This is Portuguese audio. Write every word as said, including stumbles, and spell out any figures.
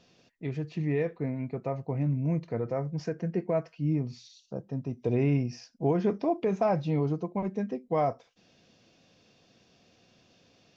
Eu já tive época em que eu tava correndo muito, cara. Eu tava com setenta e quatro quilos, setenta e três. Hoje eu tô pesadinho, hoje eu tô com oitenta e quatro.